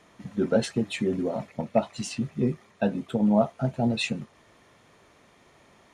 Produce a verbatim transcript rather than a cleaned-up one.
de basket suédois ont participé à des tournois internationaux.